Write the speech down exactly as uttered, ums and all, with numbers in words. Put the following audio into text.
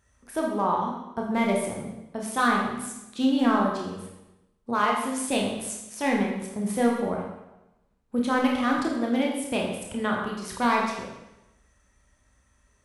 books of law, of medicine, of science, genealogies, lives of saints, sermons, and so forth, which on account of limited space cannot be described here.